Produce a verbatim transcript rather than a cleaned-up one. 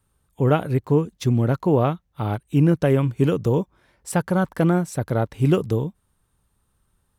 ᱚᱲᱟᱜ ᱨᱮᱠᱚ ᱪᱩᱢᱟᱹᱲᱟ ᱠᱚᱣᱟ ᱟᱨ ᱤᱱᱟᱹ ᱛᱟᱭᱚᱢ ᱦᱤᱞᱳᱜ ᱫᱚ ᱥᱟᱠᱨᱟᱛ ᱠᱟᱱᱟ ᱾ ᱥᱟᱠᱨᱟᱛ ᱦᱤᱞᱳᱜ ᱫᱚ